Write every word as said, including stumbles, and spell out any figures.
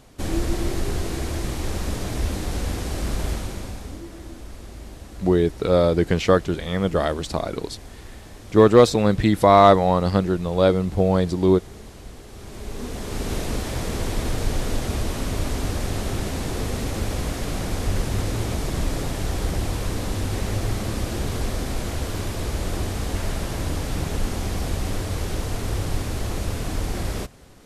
with uh, the constructors and the drivers titles. George Russell in P five on one hundred eleven points. Lewis